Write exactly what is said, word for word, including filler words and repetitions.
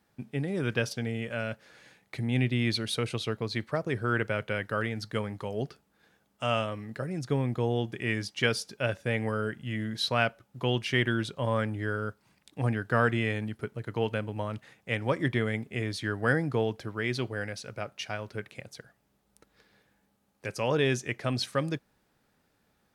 in any of the Destiny uh, communities or social circles, you've probably heard about uh, Guardians Going Gold. Um, Guardians Going Gold is just a thing where you slap gold shaders on your on your Guardian, you put like a gold emblem on, and what you're doing is you're wearing gold to raise awareness about childhood cancer. That's all it is. It comes from the